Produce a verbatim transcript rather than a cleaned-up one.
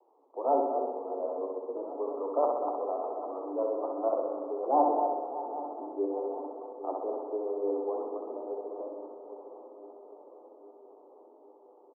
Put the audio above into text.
por alto, los que tienen vuestro caso, de la personalidad demandada del área y de hacer que, bueno, pues